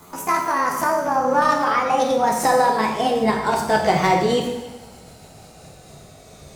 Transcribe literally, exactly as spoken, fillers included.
Mustafa sallallahu alaihi wasallam inna asdaqal hadith